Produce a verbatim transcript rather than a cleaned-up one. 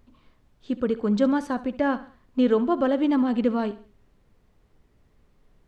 இப்படி கொஞ்சமா சாப்பிட்டா நீ ரொம்ப பலவீனமாகிடுவாய்.